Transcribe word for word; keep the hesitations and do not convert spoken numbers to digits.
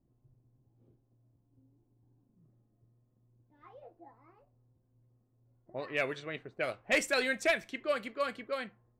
Well, yeah, we're just waiting for Stella. Hey, Stella, you're in tenth. Keep going, keep going, keep going.